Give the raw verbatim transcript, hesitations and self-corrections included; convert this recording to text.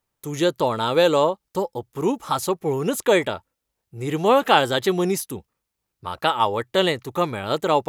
तुज्या तोंडावेलो तो अप्रूप हांसो पळोवनच कळटा, निर्मळ काळजाचें मनीस तूं. म्हाका आवडटलें तुका मेळत रावपाक.